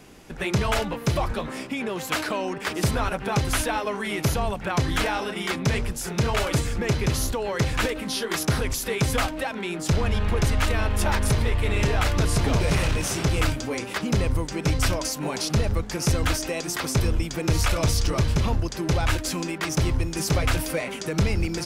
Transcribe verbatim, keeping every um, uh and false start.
They know him, but fuck him, he knows the code. It's not about the salary, it's all about reality and making some noise, making a story, making sure his click stays up. That means when he puts it down, Tox picking it up. Let's go. Who the hell is he anyway? He never really talks much, never concerned with status, but still even him starstruck. Humble through opportunities given despite the fact that many mis